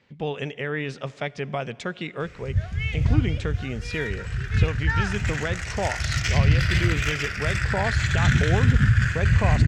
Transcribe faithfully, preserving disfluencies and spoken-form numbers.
people in areas affected by the Turkey earthquake, including Turkey and Syria. So if you visit the Red Cross, all you have to do is visit red cross dot org, red cross